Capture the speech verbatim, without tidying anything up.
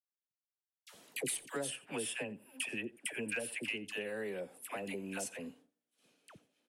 Express was sent to, to investigate the area, finding nothing.